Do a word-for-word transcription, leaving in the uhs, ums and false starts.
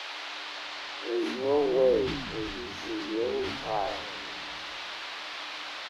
There's no way that you should really tire.